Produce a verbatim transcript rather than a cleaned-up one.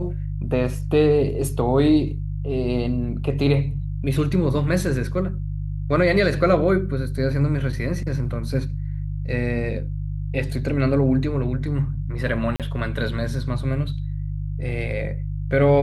de este, estoy en, ¿qué te diré? Mis últimos dos meses de escuela. Bueno, ya ni a la escuela voy, pues estoy haciendo mis residencias, entonces eh, estoy terminando lo último, lo último. Mi ceremonia es como en tres meses más o menos. Eh, pero